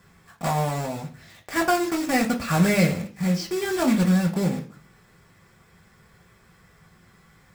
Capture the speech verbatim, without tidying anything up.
어, 타방송사에서 밤을 한 십 년 정도를 하고